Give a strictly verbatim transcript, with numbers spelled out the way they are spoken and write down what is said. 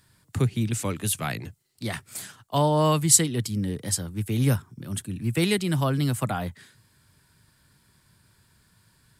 på hele folkets vegne. Ja, og vi sælger dine, altså vi vælger, undskyld, vi vælger dine holdninger for dig.